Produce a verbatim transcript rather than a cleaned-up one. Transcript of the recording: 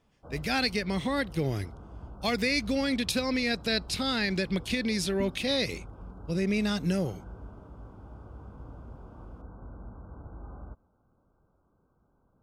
They gotta get my heart going. Are they going to tell me at that time that my kidneys are okay? Well, they may not know.